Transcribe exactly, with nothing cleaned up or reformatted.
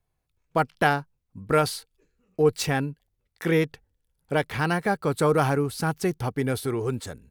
पट्टा, ब्रस, ओछ्यान, क्रेट र खानाका कचौराहरू साँच्चै थपिन सुरु हुन्छन्।